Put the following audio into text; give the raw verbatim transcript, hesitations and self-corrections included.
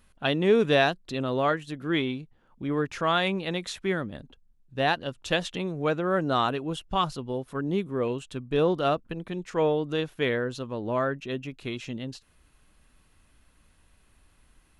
I knew that, in a large degree, we were trying an experiment, that of testing whether or not it was possible for Negroes to build up and control the affairs of a large education institution.